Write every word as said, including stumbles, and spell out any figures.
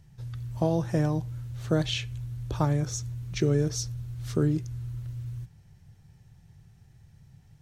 All hail, fresh, pious, joyous, free.